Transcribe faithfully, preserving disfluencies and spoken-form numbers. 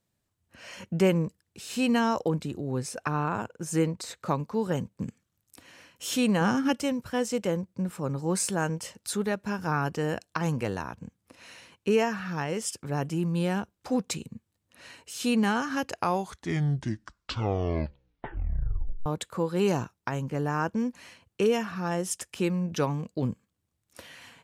Denn China und die U S A sind Konkurrenten. China hat den Präsidenten von Russland zu der Parade eingeladen. Er heißt Wladimir Putin. China hat auch den Diktator Nordkorea eingeladen. Er heißt Kim Jong-un.